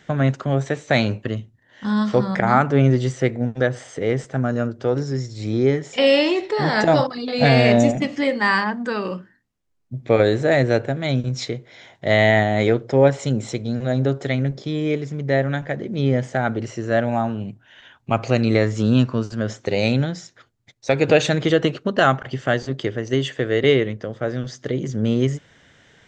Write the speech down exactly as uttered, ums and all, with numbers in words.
Comento com você sempre. Aham. Focado, indo de segunda a sexta, malhando todos os dias. Eita, Então, como ele é é, disciplinado. pois é, exatamente. É, eu tô assim, seguindo ainda o treino que eles me deram na academia, sabe? Eles fizeram lá um, uma planilhazinha com os meus treinos. Só que eu tô achando que já tem que mudar, porque faz o quê? Faz desde fevereiro, então fazem uns três meses